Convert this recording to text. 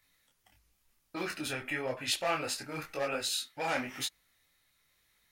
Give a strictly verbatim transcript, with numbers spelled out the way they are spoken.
Õhtusöök jõuab hispaanlaste kõhtu alles vahemikus